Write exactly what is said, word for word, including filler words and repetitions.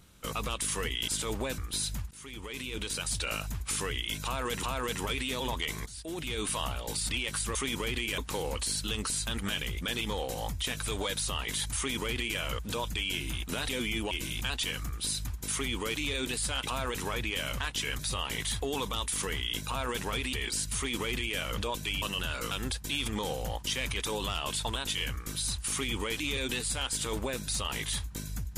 About free SOWEMS, free radio disaster, free pirate pirate radio loggings, audio files, the extra free radio ports, links and many, many more. Check the website free radio dot d e. That O U E Achims. Free radio disaster pirate radio Achim site. All about free pirate radios, free radio dot d e and even more. Check it all out on Achim's free radio disaster website.